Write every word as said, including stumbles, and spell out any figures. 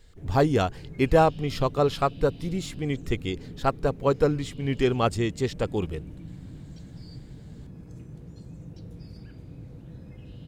ভাইয়া এটা আপনি সকাল সাতটা তিরিশ মিনিট থেকে সাতটা পঁয়তাল্লিশ মিনিটের মাঝে চেষ্টা করবেন।